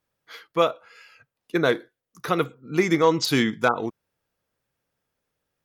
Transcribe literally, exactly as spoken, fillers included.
But, you know, kind of leading on to that